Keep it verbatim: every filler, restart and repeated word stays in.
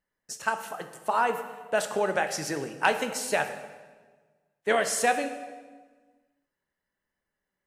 His top five, five best quarterbacks is elite. I think seven. There are seven